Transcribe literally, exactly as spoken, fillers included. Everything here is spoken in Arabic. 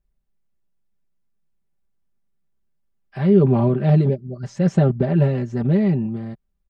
ايوه، ما هو الاهلي بقى مؤسسه بقالها زمان.